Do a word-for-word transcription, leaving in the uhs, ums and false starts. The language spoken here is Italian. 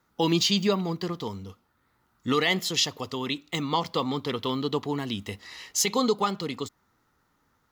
Omicidio a Monterotondo. Lorenzo Sciacquatori è morto a Monterotondo dopo una lite. Secondo quanto ricostruito